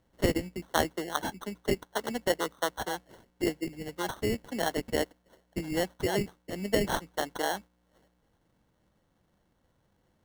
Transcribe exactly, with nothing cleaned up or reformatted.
Students decide to Washington State Department of Agriculture via the University of Connecticut, the U S D A Innovation Center,